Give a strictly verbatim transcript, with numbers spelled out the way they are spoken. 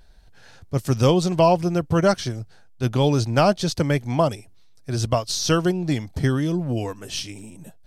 But for those involved in their production, the goal is not just to make money. It is about serving the Imperial war machine.